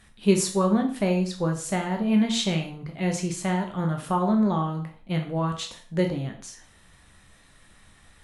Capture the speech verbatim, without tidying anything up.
His swollen face was sad and ashamed as he sat on a fallen log and watched the dance.